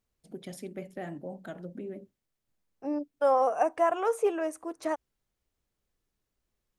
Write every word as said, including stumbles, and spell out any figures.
¿Escuchas Silvestre Dangond, Carlos Vive? No, a Carlos sí lo he escuchado.